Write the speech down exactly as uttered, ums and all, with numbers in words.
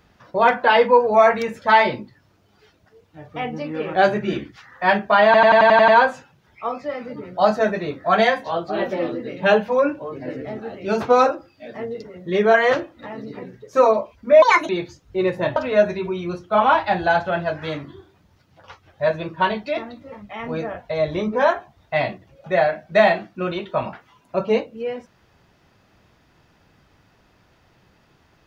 What type of word is kind? Adjective. Adjective. And pious? Also adjective. Also adjective. Honest? Also adjective. Helpful? Also adjective. Useful? Adjective. Liberal? Adjective. So many adjectives in a sentence. Every adjective we used comma, and last one has been has been connected and with a linker and there. Then no need comma. Okay? Yes.